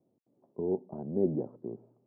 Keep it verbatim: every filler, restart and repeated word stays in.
ο ανέγκαχτος.